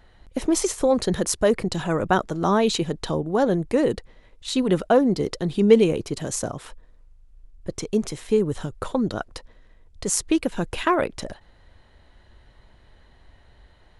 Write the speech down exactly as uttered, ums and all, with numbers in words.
If Missus Thornton had spoken to her about the lie she had told, well and good. She would have owned it and humiliated herself. But to interfere with her conduct, to speak of her character...